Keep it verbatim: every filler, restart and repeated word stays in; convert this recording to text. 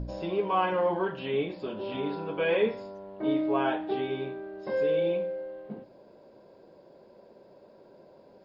C minor over G, so G's in the bass, E flat, G, C,